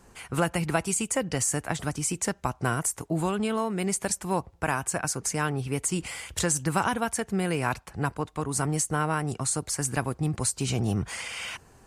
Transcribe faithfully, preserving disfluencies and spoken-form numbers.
V letech dva tisíce deset až dva tisíce patnáct uvolnilo Ministerstvo práce a sociálních věcí přes dvacet dva miliard na podporu zaměstnávání osob se zdravotním postižením.